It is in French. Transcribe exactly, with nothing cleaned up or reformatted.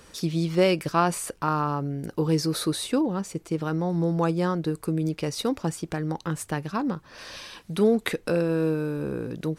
qui vivait grâce à, aux réseaux sociaux. Hein, c'était vraiment mon moyen de communication, principalement Instagram. Donc, euh, donc